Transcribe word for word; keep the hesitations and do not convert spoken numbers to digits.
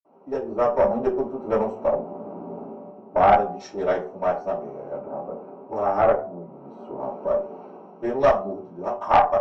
E exatamente depois que eu tiver no hospital. Para de cheirar e fumar essa merda, rapaz. Para com isso, rapaz. Pelo amor de Deus. Rapaz.